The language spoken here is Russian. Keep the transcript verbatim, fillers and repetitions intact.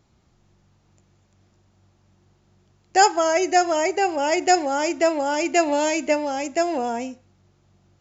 давай давай давай давай давай давай давай давай